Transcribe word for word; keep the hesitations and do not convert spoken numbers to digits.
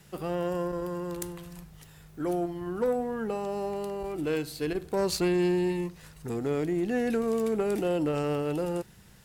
Lom, lom, la, laissez-les passer.